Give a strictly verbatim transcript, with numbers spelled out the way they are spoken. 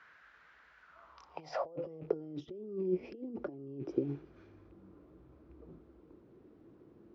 Исходное положение. Фильм комедия.